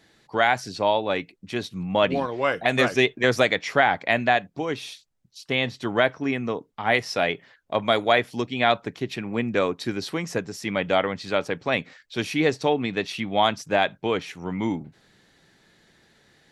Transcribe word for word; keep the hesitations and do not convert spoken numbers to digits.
grass is all like just muddy, worn away, and there's right. a, there's like a track, and that bush stands directly in the eyesight of my wife looking out the kitchen window to the swing set to see my daughter when she's outside playing. So she has told me that she wants that bush removed.